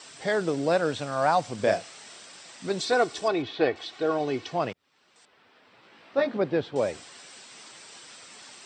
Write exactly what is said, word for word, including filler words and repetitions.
paired to the letters in our alphabet. But instead of twenty-six, there are only twenty. Think of it this way.